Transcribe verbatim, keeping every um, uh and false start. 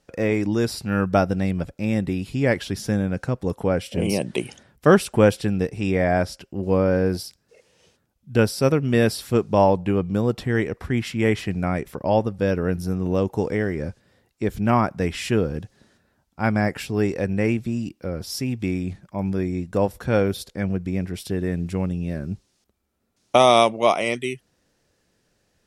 A listener by the name of Andy, he actually sent in a couple of questions. Andy. First question that he asked was, does Southern Miss football do a military appreciation night for all the veterans in the local area? If not, they should. I'm actually a Navy uh, C B on the Gulf Coast and would be interested in joining in. Uh, well, Andy,